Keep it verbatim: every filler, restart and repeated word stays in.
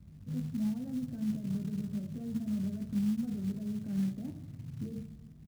Small ಆಗಿ ಕಾಣ್ತಾ ಇರ್ಬೋದು, ಇದು ಸರ್ಪ್ರೈಸ್ ನನಗೆಲ್ಲ ತುಂಬ ದೊಡ್ಡದಾಗಿ ಕಾಣುತ್ತೆ.